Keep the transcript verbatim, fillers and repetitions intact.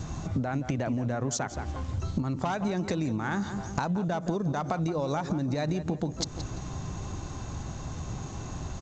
dan tidak mudah rusak. Manfaat yang kelima, abu dapur dapat diolah menjadi pupuk